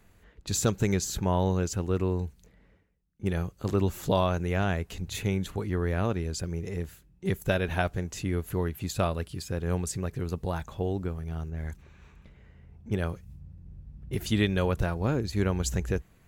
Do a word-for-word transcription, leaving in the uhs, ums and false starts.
Just something as small as a little, you know, a little flaw in the eye can change what your reality is. I mean, if if that had happened to you, if, or if you saw, like you said, it almost seemed like there was a black hole going on there. You know, if you didn't know what that was, you'd almost think that